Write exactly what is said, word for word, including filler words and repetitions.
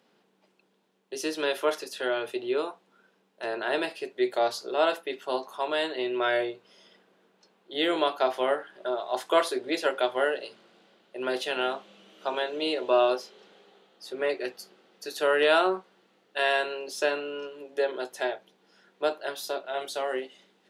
This is my first tutorial video, and I make it because a lot of people comment in my Iruma cover, uh, of course a glitter cover in my channel, comment me about to make a tutorial and send them a tab, but I'm so I'm sorry